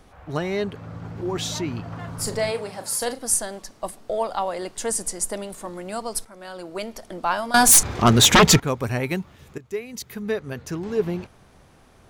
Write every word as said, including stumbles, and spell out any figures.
land or sea. Today we have thirty percent of all our electricity stemming from renewables, primarily wind and biomass. On the streets of Copenhagen, the Danes' commitment to living